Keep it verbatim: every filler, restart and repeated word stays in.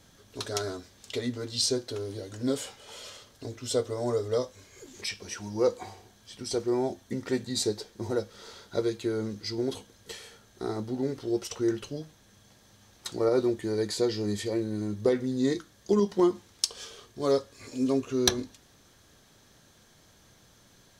Donc un calibre dix-sept virgule neuf. Donc tout simplement, là, là, je sais pas si on le voit, c'est tout simplement une clé de dix-sept. Voilà, avec, euh, je vous montre, un boulon pour obstruer le trou. Voilà, donc avec ça, je vais faire une balle minier hollow point. Voilà, donc... Euh,